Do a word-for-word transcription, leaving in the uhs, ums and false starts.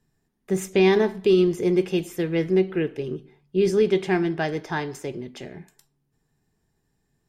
The span of beams indicates the rhythmic grouping, usually determined by the time signature.